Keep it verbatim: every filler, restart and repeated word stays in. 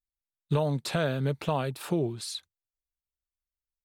Long-term applied force.